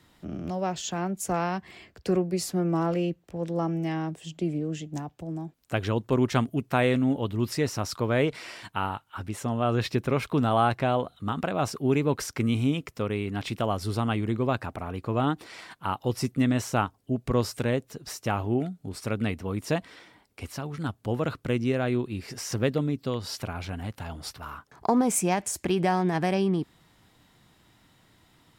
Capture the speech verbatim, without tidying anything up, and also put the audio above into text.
nová šanca, ktorú by sme mali podľa mňa vždy využiť naplno. Takže odporúčam Utajenú od Lucie Saskovej. A aby som vás ešte trošku nalákal, mám pre vás úryvok z knihy, ktorý načítala Zuzana Jurigová-Kapráliková a ocitneme sa uprostred vzťahu ústrednej dvojice, keď sa už na povrch predierajú ich svedomito strážené tajomstvá. O mesiac pridal na verejný